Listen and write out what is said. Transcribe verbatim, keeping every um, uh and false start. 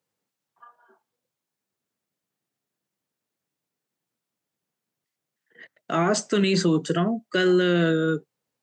आज तो नहीं सोच रहा हूँ, कल